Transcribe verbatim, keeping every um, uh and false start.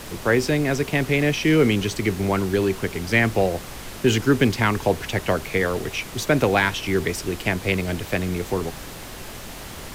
pricing as a campaign issue. I mean, just to give one really quick example, there's a group in town called Protect Our Care, which spent the last year basically campaigning on defending the Affordable